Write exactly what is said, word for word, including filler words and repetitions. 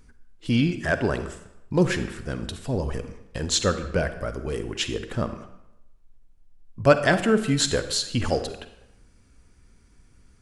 He, at length, motioned for them to follow him, and started back by the way which he had come. But after a few steps he halted.